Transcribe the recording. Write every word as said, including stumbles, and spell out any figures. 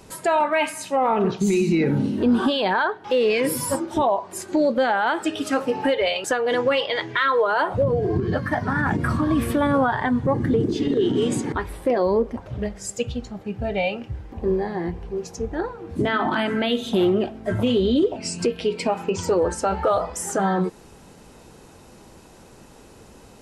Star restaurant. Just medium. In here is the pot for the sticky toffee pudding. So I'm going to wait an hour. Oh, look at that. Cauliflower and broccoli cheese. I filled the sticky toffee pudding in there. Can you see that? Now I'm making the sticky toffee sauce. So I've got some